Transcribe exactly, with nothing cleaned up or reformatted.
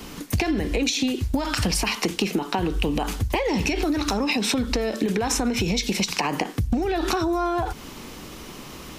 كمل امشي وقف لصحتك كيف ما قالوا الطباء. انا هكاك ونلقى روحي وصلت لبلاصه ما فيهاش كيفاش تتعدى، مول القهوه